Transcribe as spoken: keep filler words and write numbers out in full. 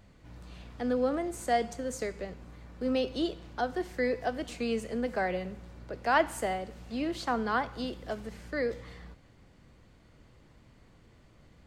And the woman said to the serpent, "We may eat of the fruit of the trees in the garden, but God said, 'You shall not eat of the fruit